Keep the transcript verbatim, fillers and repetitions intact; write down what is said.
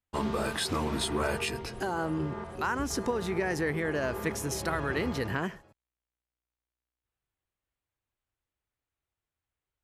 Comebacks known as Ratchet. Um, I don't suppose you guys are here to fix the starboard engine, huh?